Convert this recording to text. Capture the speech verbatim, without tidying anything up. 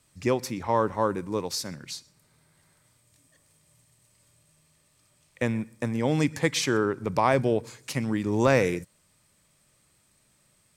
guilty, hard-hearted little sinners. And, and the only picture the Bible can relay